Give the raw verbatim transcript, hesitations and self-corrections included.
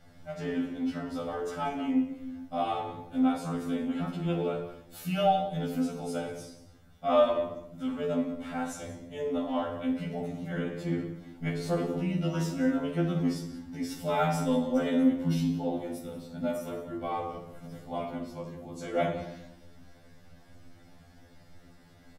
in terms of our timing um, and that sort of thing. We have to be able to feel, in a physical sense, um, the rhythm passing in the art, and people can hear it too. We have to sort of lead the listener, and then we give them these, these flags along the way, and then we push and pull against those. And that's like rubato, like a lot of times what people would say, right?